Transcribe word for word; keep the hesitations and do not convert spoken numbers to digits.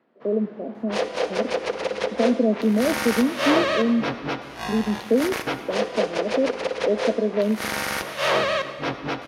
vollem Fasnachtstag. Das Engagement für Winter und lieben Fünf, Sascha Haber, O K-Präsident.